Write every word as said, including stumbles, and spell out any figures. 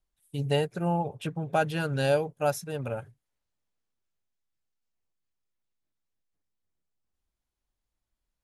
E dentro, tipo um par de anel pra se lembrar.